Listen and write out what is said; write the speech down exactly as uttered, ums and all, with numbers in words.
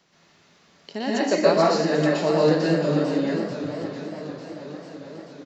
Can I take a bus to the Metropolitan Museum?